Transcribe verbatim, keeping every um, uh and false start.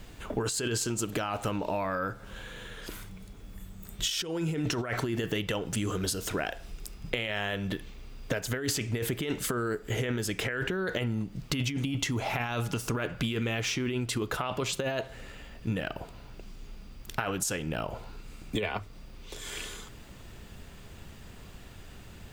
where citizens of Gotham are showing him directly that they don't view him as a threat. And that's very significant for him as a character. And did you need to have the threat be a mass shooting to accomplish that? No. I would say no. Yeah.